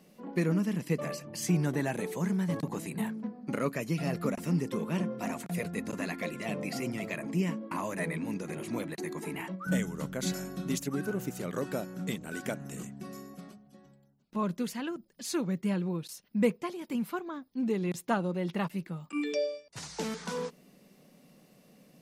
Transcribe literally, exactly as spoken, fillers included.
Pero no de recetas, sino de la reforma de tu cocina. Roca llega al corazón de tu hogar para ofrecerte toda la calidad, diseño y garantía ahora en el mundo de los muebles de cocina. Eurocasa, distribuidor oficial Roca en Alicante. Por tu salud, súbete al bus. Bectalia te informa del estado del tráfico.